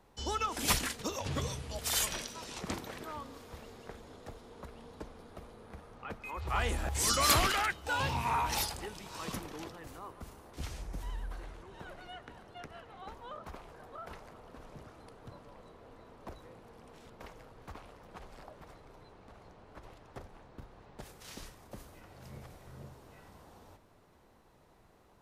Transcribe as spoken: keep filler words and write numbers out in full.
Oh no! I thought I had. Hold on, hold on! They'll be fighting those I love.